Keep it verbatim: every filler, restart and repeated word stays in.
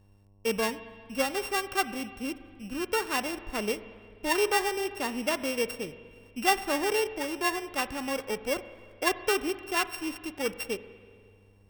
এবং জনসংখ্যা বৃদ্ধির দ্রুত হারের ফলে পরিবহনের চাহিদা বেড়েছে, যা শহরের পরিবহন কাঠামোর ওপর অত্যধিক চাপ সৃষ্টি করছে।